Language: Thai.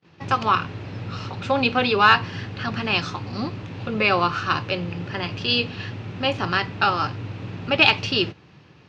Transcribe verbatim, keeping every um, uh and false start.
จังหวะของช่วงนี้พอดีว่าทางแผนกของคุณเบลอะค่ะเป็นแผนกที่ไม่สามารถเอ่อไม่ได้แอคทีฟ